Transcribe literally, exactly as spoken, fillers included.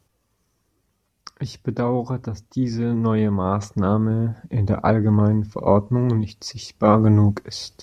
Ich bedaure, dass diese neue Maßnahme in der allgemeinen Verordnung nicht sichtbar genug ist.